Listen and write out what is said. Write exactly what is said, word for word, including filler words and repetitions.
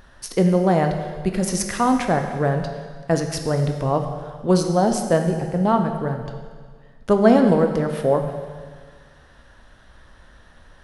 in the land because his contract rent, as explained above, was less than the economic rent. The landlord, therefore,